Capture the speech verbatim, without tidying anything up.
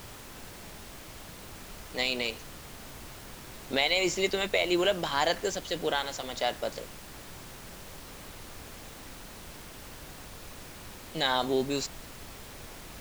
नहीं नहीं, मैंने इसलिए तुम्हें पहले बोला भारत का सबसे पुराना समाचार पत्र। ना वो भी उस